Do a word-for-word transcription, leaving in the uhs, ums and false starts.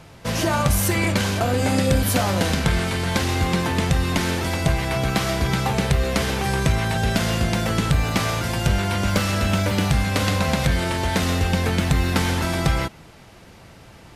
Chelsea, are you darling?